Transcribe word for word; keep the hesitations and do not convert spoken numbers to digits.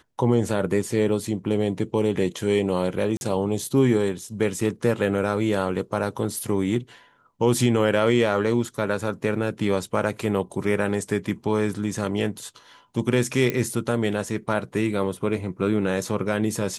comenzar de cero simplemente por el hecho de no haber realizado un estudio, es ver si el terreno era viable para construir o si no era viable buscar las alternativas para que no ocurrieran este tipo de deslizamientos. ¿Tú crees que esto también hace parte, digamos, por ejemplo, de una desorganización